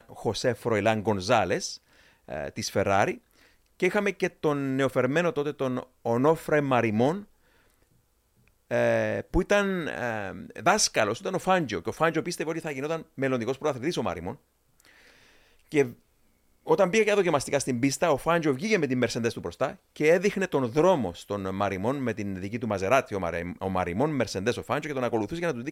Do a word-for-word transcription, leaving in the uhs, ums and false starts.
Χωσέ Φροϊλάν Γκονζάλες της Ferrari και είχαμε και τον νεοφερμένο τότε τον Ονόφρε Μαριμόν που ήταν δάσκαλος, ήταν ο Φάντζιο και ο Φάντζιο πίστευε ότι θα γινόταν μελλοντικός πρωταθλητής ο Μαριμόν και όταν πήγε για δοκιμαστικά στην πίστα, ο Φάντζιο βγήκε με την Mercedes του μπροστά και έδειχνε τον δρόμο στον Μαριμόν με την δική του Μαζεράτη ο Μαριμόν, Mercedes ο Φάντζιο και τον ακολουθούσε για να του δείξει